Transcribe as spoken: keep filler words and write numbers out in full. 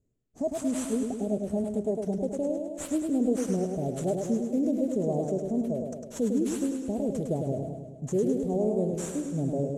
Helps you sleep at a comfortable temperature. Sleep Number Smart Beds lets you individualize your comfort, so you sleep better together. J D Power ranks Sleep Number